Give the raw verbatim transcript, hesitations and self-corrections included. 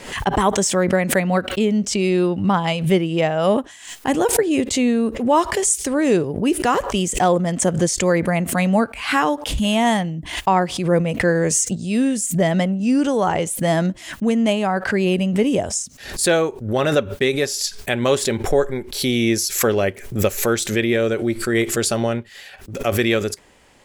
about the StoryBrand framework into my video, I'd love for you to walk us through. We've got these elements of the StoryBrand framework. How can our hero makers use them and utilize them when they are creating videos? So one of the biggest and most important keys for like the first video that we create for someone, a video that's